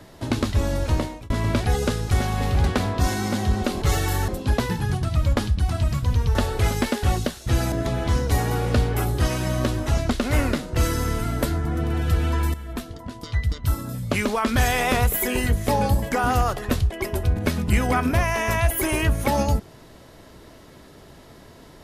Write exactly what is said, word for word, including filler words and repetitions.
You are merciful, God. You are merciful.